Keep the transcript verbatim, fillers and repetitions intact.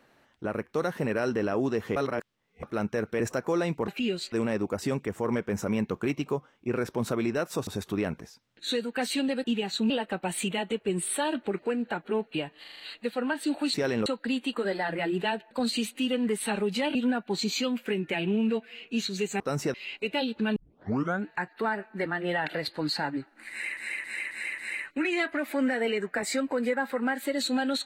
La rectora general de la U D G, Planter Pérez, destacó la importancia de una educación que forme pensamiento crítico y responsabilidad social a los estudiantes. Su educación debe ir de asumir la capacidad de pensar por cuenta propia, de formarse un juicio en lo crítico de la realidad, consistir en desarrollar una posición frente al mundo y sus desafíos, de tal manera actuar de manera responsable. Una idea profunda de la educación conlleva formar seres humanos